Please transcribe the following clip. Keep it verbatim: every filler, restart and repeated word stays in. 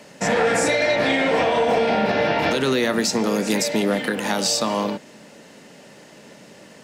Literally every single Against Me record has song.